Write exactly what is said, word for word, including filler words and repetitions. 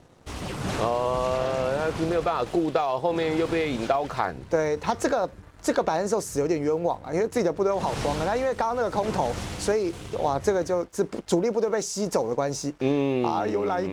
哦，他没有办法顾到，后面又被引刀砍。对他这个这个百分之十死有点冤枉啊，因为自己的部队都跑光了。那因为刚刚那个空投，所以哇，这个就是主力部队被吸走的关系。嗯，啊，又来。